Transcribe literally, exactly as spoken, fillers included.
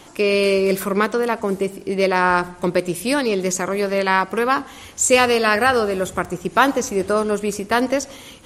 que el formato de la, de la competición y el desarrollo de la prueba sea del agrado de los participantes y de todos los visitantes